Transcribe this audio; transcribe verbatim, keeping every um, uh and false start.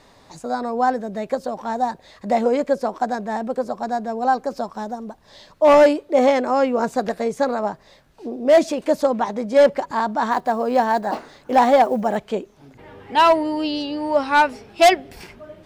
حسدان والد هذا كسر قادان هذا هو يكسر قادان هذا بكسر قادان هذا ولا الكسر قادان بقى أوي لهين أوي وصدق يسر بقى ماشي كسر بعد جيبك أبا هذا هو هذا إلى هي أبركي. Now you have help